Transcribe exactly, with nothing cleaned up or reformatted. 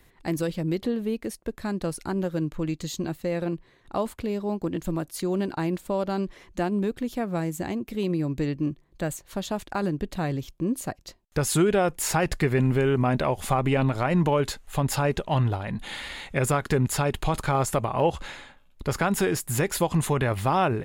Ein solcher Mittelweg ist bekannt aus anderen politischen Affären: Aufklärung und Informationen einfordern, dann möglicherweise ein Gremium bilden. Das verschafft allen Beteiligten Zeit. Dass Söder Zeit gewinnen will, meint auch Fabian Reinbold von Zeit Online. Er sagt im Zeit-Podcast aber auch, das Ganze ist sechs Wochen vor der Wahl